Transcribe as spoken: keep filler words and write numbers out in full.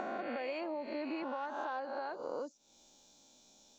बड़े होके भी बहुत साल तक उस